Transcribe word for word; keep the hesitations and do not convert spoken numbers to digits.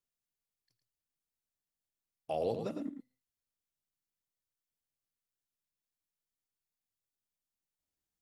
All of them?